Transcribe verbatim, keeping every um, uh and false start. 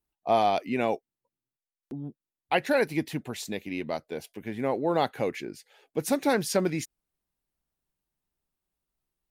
Uh, you know, I try not to get too persnickety about this because, you know, we're not coaches, but sometimes some of these